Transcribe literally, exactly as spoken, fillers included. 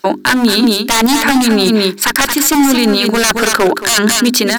आंनि दानि थावनिनि साखाथिसिन मुलिनि गलाफोरखौ आं मिथिनो